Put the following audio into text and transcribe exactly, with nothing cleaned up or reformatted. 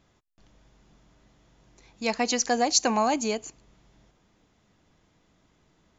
я хочу сказать что молодец